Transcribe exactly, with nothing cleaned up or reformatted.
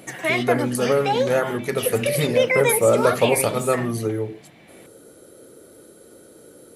كان ده من زمان بيعملوا كده في الدنيا، فاهم؟ فقال لك خلاص احنا نعمل زيهم.